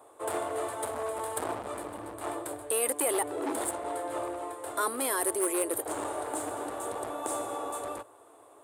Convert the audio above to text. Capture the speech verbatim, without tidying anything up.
ഏടത്തിയല്ല, അമ്മ ആരതി ഒഴിയേണ്ടത്.